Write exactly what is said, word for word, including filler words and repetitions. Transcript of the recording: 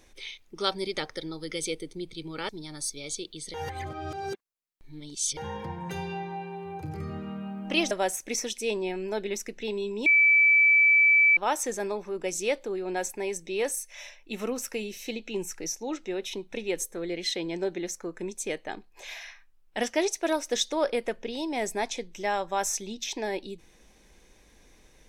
Главный редактор «Новой газеты» Дмитрий Мурат. Меня на связи из Моисея. Прежде вас с присуждением Нобелевской премии мира, вас и за «Новую газету», и у нас на эс би эс, и в русской, и в филиппинской службе очень приветствовали решение Нобелевского комитета. Расскажите, пожалуйста, что эта премия значит для вас лично и